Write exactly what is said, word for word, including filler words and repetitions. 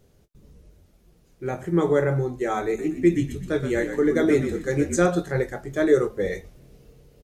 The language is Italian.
La Prima guerra mondiale impedì tuttavia il collegamento organizzato tra le capitali europee.